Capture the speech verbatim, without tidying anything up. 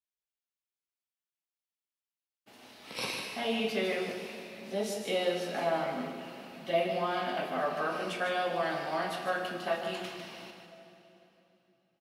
Hey YouTube, this is um, day one of our bourbon trail. We're in Lawrenceburg, Kentucky.